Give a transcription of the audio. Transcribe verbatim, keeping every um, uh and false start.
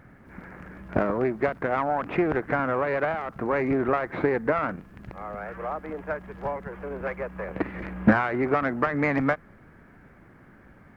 Uh, we've got to, I want you to kind of lay it out the way you'd like to see it done. All right. Well, I'll be in touch with Walter as soon as I get there. Now, are you going to bring me any...